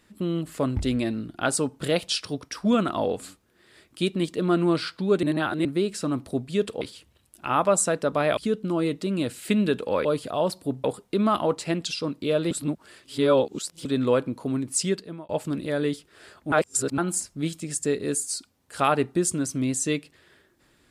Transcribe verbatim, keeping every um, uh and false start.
von Dingen, also brecht Strukturen auf. Geht nicht immer nur stur an den Weg, sondern probiert euch. Aber seid dabei, probiert neue Dinge, findet euch, euch aus, probiert auch immer authentisch und ehrlich. Hier zu den Leuten kommuniziert immer offen und ehrlich. Und das ganz Wichtigste ist, gerade businessmäßig,